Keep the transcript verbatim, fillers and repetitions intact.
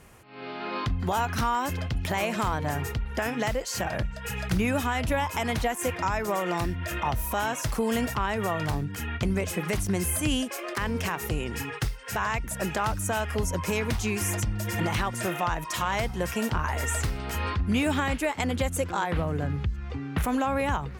Work hard, play harder. Don't let it show. New Hydra Energetic Eye Roll-On, our first cooling eye roll-on, enriched with vitamin C and caffeine. Bags and dark circles appear reduced, and it helps revive tired-looking eyes. New Hydra Energetic Eye Roll-On from L'Oreal.